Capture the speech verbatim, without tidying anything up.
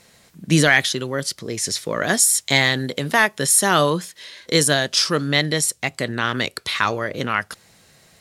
These are actually the worst places for us. And in fact, the South is a tremendous economic power in our country.